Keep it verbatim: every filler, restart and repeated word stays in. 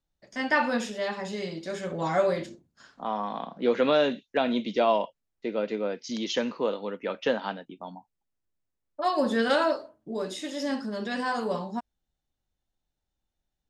但大部分时间还是以就是玩儿为主。啊，有什么让你比较这个这个记忆深刻的或者比较震撼的地方吗？呃，我觉得我去之前可能对它的文化